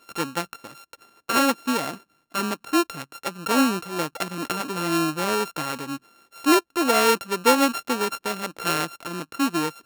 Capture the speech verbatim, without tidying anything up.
for breakfast, all here, on the pretext of going to look at an outlying rose garden, slipped away to the village to which they had passed on the previous